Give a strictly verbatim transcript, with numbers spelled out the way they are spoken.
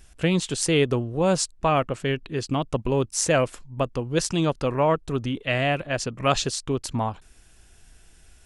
Strange to say, the worst part of it is not the blow itself, but the whistling of the rod through the air as it rushes to its mark.